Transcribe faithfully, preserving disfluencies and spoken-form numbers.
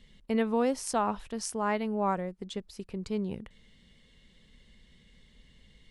In a voice soft as sliding water, the gypsy continued.